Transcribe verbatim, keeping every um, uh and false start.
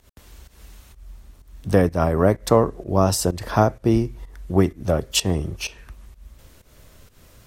The director wasn't happy with the change.